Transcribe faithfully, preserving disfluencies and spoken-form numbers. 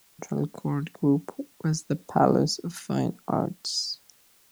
The central court group was the Palace of Fine Arts.